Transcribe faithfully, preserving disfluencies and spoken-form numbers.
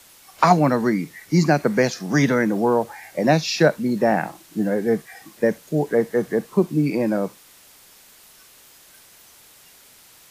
I want to read. He's not the best reader in the world, and that shut me down. You know, that that that, that, that put me in a